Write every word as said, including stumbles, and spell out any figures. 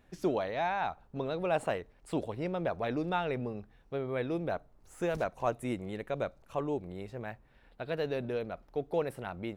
สวยอ่ะมึงแล้วเวลาใส่สูทของที่มันแบบวัยรุ่นมากเลยมึงมันเป็นวัยรุ่นแบบเสื้อแบบคอจีนอย่างนี้แล้วก็แบบเข้ารูปอย่างนี้ใช่ไหมแล้วก็จะเดินเดินแบบโก้ๆในสนามบิน